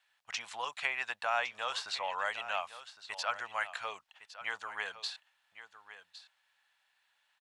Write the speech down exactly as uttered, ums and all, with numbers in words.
But you've located the diagnosis all right enough. It's under my coat, near the ribs.